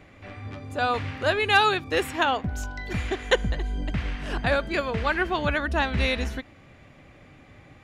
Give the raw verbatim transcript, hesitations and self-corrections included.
So let me know if this helped. I hope you have a wonderful whatever time of day it is for you.